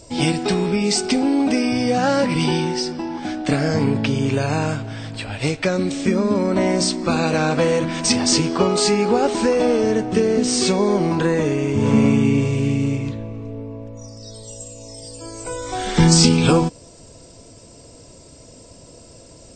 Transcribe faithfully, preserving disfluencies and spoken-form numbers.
Ayer tuviste un día gris, tranquila, yo haré canciones para ver si así consigo hacerte sonreír. Si lo